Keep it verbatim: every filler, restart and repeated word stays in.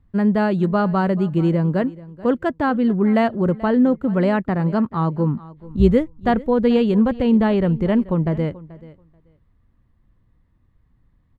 நந்தா யுபா பாரதி கிரிரங்கன் கொல்கத்தாவில் உள்ள ஒரு பல்நோக்கு விளையாட்டரங்கம் ஆகும். இது தற்போதைய எண்பத்தைந்தாயிரம் திறன் கொண்டது.